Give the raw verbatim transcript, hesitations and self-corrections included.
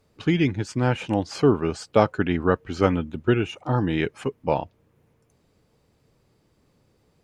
Pleading his national service, Docherty represented the British Army at football.